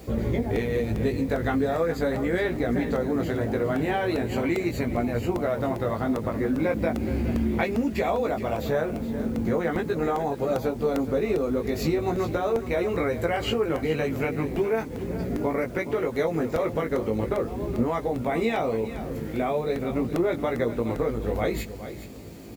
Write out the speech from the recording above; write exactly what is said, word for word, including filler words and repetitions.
Eh, de intercambiadores a desnivel que han visto algunos en la Interbalnearia, en Solís, en Pan de Azúcar, estamos trabajando en Parque del Plata. Hay mucha obra para hacer, que obviamente no la vamos a poder hacer toda en un periodo. Lo que sí hemos notado es que hay un retraso en lo que es la infraestructura con respecto a lo que ha aumentado el parque automotor. No ha acompañado la obra de infraestructura del parque automotor en nuestro país.